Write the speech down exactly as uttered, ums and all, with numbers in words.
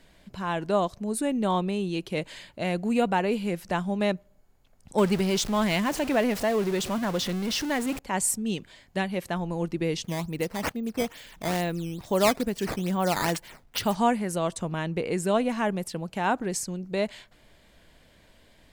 پرداخت موضوع نامه‌ایه که گویا برای هفدهم اردیبهشت ماهه، حتی که برای هفدهم اردیبهشت ماه نباشه، نشون از یک تصمیم در هفدهم اردیبهشت ماه میده. تصمیمی که خوراک پتروکیمی ها را از چهار هزار تومان به ازای هر متر مکعب رسوند به